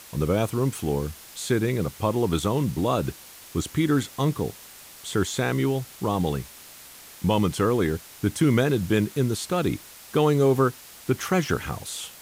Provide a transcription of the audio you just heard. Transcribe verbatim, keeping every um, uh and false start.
On the bathroom floor, sitting in a puddle of his own blood, was Peter's uncle, Sir Samuel Romilly. Moments earlier, the two men had been in the study, going over the treasure house